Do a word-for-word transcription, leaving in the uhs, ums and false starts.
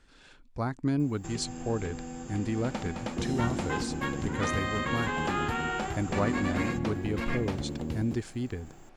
Black men would be supported and elected to office because they were black, and white men would be opposed and defeated